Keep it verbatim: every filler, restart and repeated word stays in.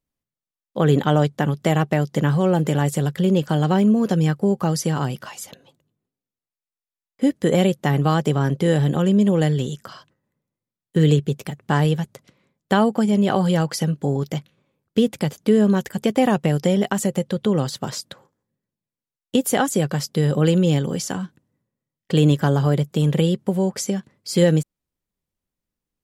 Olin aloittanut terapeuttina hollantilaisella klinikalla vain muutamia kuukausia aikaisemmin. Hyppy erittäin vaativaan työhön oli minulle liikaa. Ylipitkät päivät, taukojen ja ohjauksen puute, pitkät työmatkat ja terapeuteille asetettu tulosvastuu. Itse asiakastyö oli mieluisaa. Klinikalla hoidettiin riippuvuuksia, syömistä